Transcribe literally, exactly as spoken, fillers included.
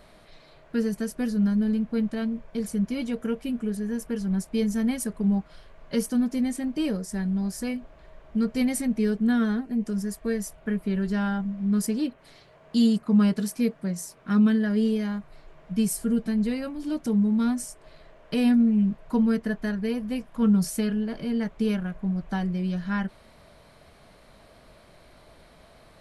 pues estas personas no le encuentran el sentido. Yo creo que incluso esas personas piensan eso, como esto no tiene sentido, o sea, no sé, no tiene sentido nada, entonces pues prefiero ya no seguir. Y como hay otros que pues aman la vida, disfrutan, yo digamos lo tomo más em, como de tratar de, de conocer la, eh, la tierra como tal, de viajar